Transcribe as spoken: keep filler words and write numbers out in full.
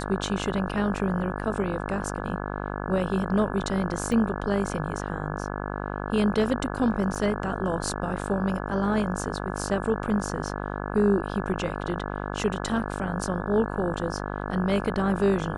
which he should encounter in the recovery of Gascony, where he had not retained a single place in his hands, he endeavoured to compensate that loss by forming alliances with several princes who, he projected, should attack France on all quarters and make a diversion